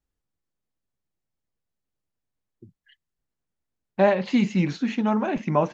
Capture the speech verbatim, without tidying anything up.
Eh, sì, sì, il sushi normale sì, ma ho